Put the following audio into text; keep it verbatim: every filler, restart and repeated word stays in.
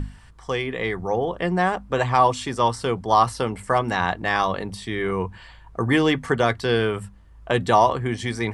played a role in that, but how she's also blossomed from that now into a really productive adult who's using